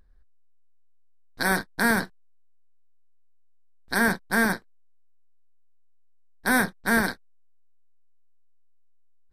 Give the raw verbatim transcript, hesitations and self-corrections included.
Uh, uh. Uh, uh. Uh, uh.